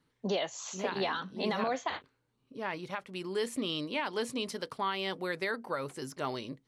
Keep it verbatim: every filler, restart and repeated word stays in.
Yes. Yeah. yeah. In a more sense. Yeah, you'd have to be listening. Yeah, listening to the client where their growth is going.